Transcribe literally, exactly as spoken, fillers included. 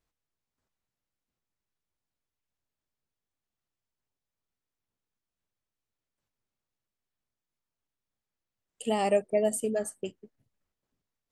Claro, queda así más rico.